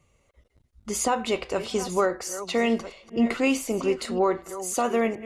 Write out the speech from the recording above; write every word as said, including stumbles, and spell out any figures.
The subject of his works turned increasingly towards Southern